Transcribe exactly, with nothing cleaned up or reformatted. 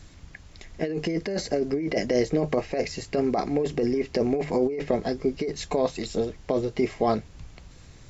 Educators agree that there is no perfect system, but most believe the move away from aggregate scores is a positive one.